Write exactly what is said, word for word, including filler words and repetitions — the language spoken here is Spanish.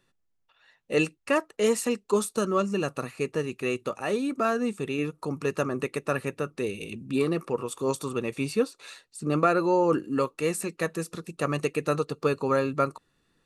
El C A T es el costo anual de la tarjeta de crédito. Ahí va a diferir completamente qué tarjeta te viene por los costos, beneficios. Sin embargo, lo que es el C A T es prácticamente qué tanto te puede cobrar el banco.